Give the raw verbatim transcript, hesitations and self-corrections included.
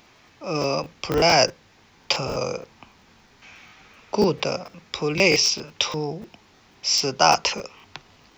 A polite, good place to start.